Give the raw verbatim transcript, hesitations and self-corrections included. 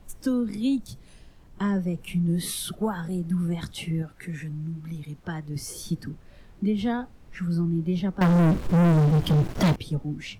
historique avec une soirée d'ouverture que je n'oublierai pas de sitôt. Déjà, je vous en ai déjà parlé avec un tapis rouge.